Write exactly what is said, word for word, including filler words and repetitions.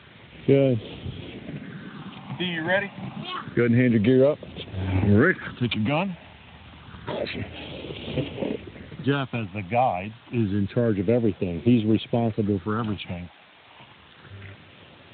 Good. D, you ready? Yeah. Go ahead and hand your gear up. All right. Take your gun. Awesome. Jeff, as the guide, is in charge of everything. He's responsible for everything.